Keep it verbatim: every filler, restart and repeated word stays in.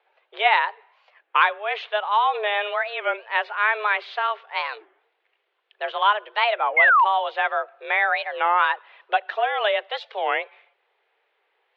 Yet, I wish that all men were even as I myself am. There's a lot of debate about whether Paul was ever married or not, but clearly at this point,